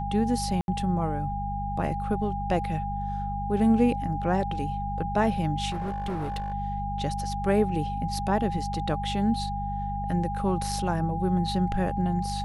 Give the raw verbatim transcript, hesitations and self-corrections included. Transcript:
Do the Same Tomorrow by a crippled beggar, willingly and gladly, but by him she would do it, just as bravely, in spite of his deductions and the cold slime of women's impertinence.